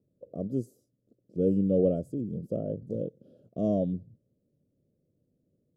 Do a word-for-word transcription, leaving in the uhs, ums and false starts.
I'm just letting you know what I see. I'm sorry, but um,